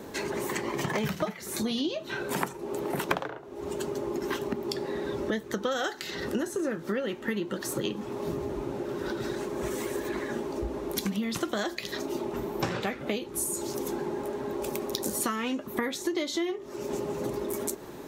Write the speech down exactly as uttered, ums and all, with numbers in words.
a book sleeve with the book, and this is a really pretty book sleeve. And here's the book, Dark Fates, signed first edition.